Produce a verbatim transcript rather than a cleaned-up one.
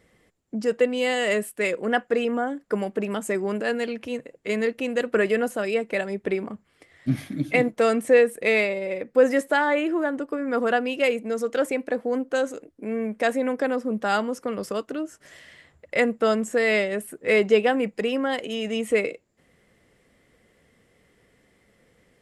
Yo tenía este, una prima, como prima segunda en el, kin- en el kinder, pero yo no sabía que era mi prima. Entonces, eh, pues yo estaba ahí jugando con mi mejor amiga y nosotras siempre juntas, mm, casi nunca nos juntábamos con los otros. Entonces, eh, llega mi prima y dice,